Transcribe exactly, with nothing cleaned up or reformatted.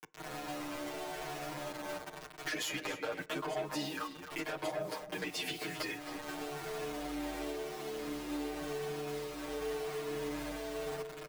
Je suis capable de grandir et d'apprendre de mes difficultés.